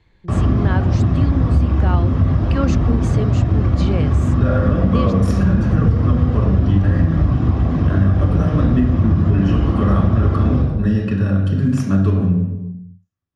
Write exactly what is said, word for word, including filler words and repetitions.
Designar o estilo musical que hoje conhecemos por jazz. Desde أكثر من بيت والجو كرة كده أكيد اللي سمعتهم